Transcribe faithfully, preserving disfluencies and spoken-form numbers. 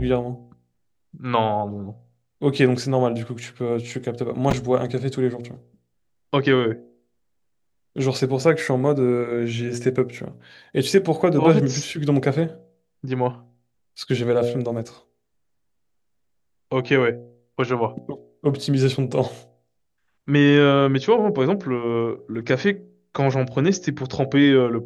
régulièrement. Non, non, non. Ok, donc c'est normal du coup que tu peux, tu captes pas. Moi, je bois un café tous les jours, tu vois. Ok, ouais, ouais. Genre, c'est pour ça que je suis en mode, euh, j'ai step up, tu vois. Et tu sais pourquoi de En base je mets plus de fait, sucre dans mon café? dis-moi. Parce que j'avais la flemme d'en mettre. Ok, ouais. Ouais, je vois. Optimisation de temps. Mais, euh, mais tu vois, moi, par exemple, euh, le café, quand j'en prenais, c'était pour tremper euh, le